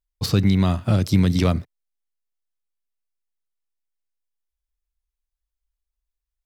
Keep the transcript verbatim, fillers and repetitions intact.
posledníma tím dílem.